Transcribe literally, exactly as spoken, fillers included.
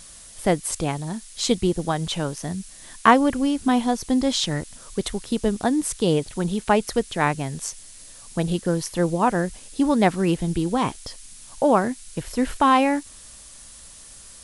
said Stana, should be the one chosen, I would weave my husband a shirt which will keep him unscathed when he fights with dragons. When he goes through water, he will never even be wet. Or, if through fire...